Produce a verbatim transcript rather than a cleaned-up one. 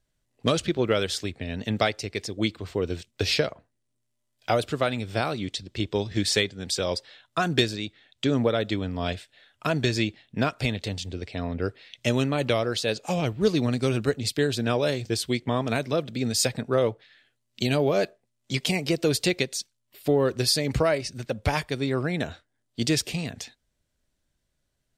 Most people would rather sleep in and buy tickets a week before the, the show. I was providing a value to the people who say to themselves, I'm busy doing what I do in life. I'm busy not paying attention to the calendar. And when my daughter says, oh, I really want to go to Britney Spears in L A this week, Mom, and I'd love to be in the second row. You know what? You can't get those tickets for the same price at the back of the arena. You just can't.